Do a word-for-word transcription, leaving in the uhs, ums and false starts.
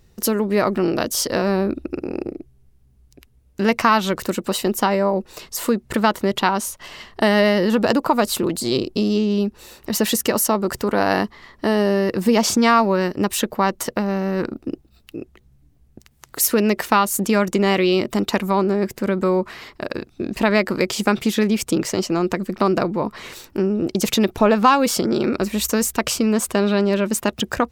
co lubię oglądać. Lekarzy, którzy poświęcają swój prywatny czas, żeby edukować ludzi. I te wszystkie osoby, które wyjaśniały na przykład słynny kwas The Ordinary, ten czerwony, który był prawie jak jakiś vampirzy lifting, w sensie no on tak wyglądał, bo i dziewczyny polewały się nim. A przecież to jest tak silne stężenie, że wystarczy krop,